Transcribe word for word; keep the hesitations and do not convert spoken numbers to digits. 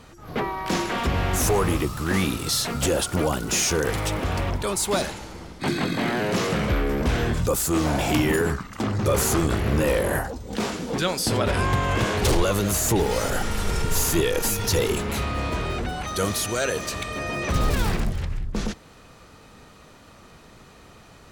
forty degrees, just one shirt. Don't sweat it. Buffoon here, buffoon there. Don't sweat it. eleventh floor, fifth take. Don't sweat it.